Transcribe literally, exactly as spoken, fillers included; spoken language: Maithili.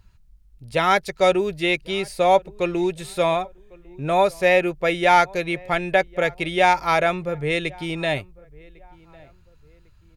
जाँच करू जे की शॉपक्लूज सँ नओ सए रुपैआक रिफन्डक प्रक्रिया आरम्भ भेल की नहि।